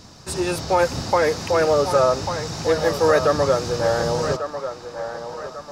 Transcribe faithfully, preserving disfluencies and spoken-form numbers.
You just point, point, point one of those um, infrared thermal guns in there.